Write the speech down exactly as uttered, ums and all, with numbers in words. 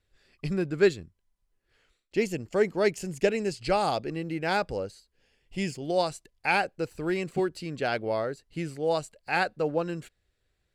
in the division. Jason, Frank Reich, since getting this job in Indianapolis, he's lost at the three and fourteen Jaguars. He's lost at the one and